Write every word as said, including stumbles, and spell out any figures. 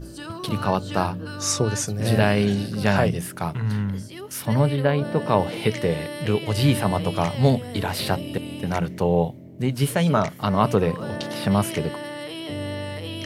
切り替わったそうですね時代じゃないですか、はいうん、その時代とかを経てるおじい様とかもいらっしゃってってなるとで実際今あの後でお聞きしますけど